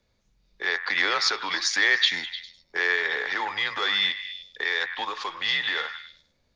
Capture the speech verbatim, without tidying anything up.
é, criança e adolescente, é, reunindo aí é, toda a família,